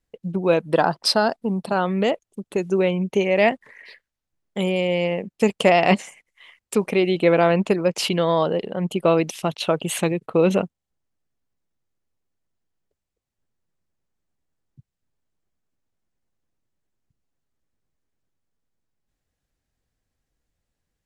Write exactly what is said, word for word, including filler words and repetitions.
due braccia, entrambe, tutte e due intere. E perché tu credi che veramente il vaccino anti-Covid faccia chissà che cosa?